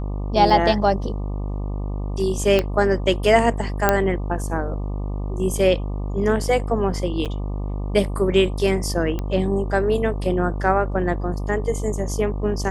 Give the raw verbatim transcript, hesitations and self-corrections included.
Ya la Mira, tengo aquí. dice, cuando te quedas atascado en el pasado, dice, no sé cómo seguir. Descubrir quién soy es un camino que no acaba con la constante sensación punzante